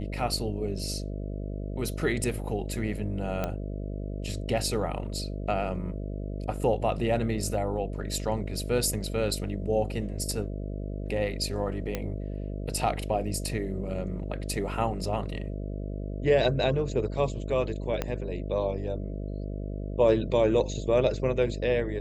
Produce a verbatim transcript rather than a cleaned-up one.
castle was was pretty difficult to even uh, just guess around. Um, I thought that the enemies there are all pretty strong, because first things first, when you walk into the gates, you're already being attacked by these two um, like two hounds, aren't you? Yeah, and, and also the castle's guarded quite heavily by um by by lots as well. That's one of those areas